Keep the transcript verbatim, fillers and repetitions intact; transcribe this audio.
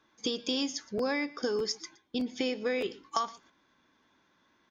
Cities were closed in favor of